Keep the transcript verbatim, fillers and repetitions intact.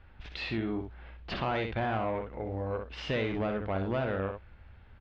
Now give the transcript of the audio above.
to type out or say letter by letter